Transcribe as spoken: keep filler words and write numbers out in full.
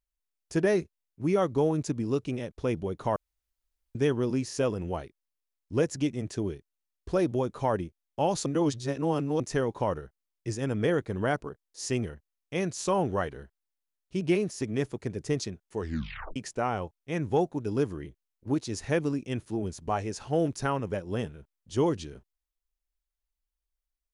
Today, we are going to be looking at Playboi Carti. They released Selling White. Let's get into it. Playboi Carti, also known as Montero Carter, is an American rapper, singer, and songwriter. He gained significant attention for his unique style and vocal delivery, which is heavily influenced by his hometown of Atlanta, Georgia.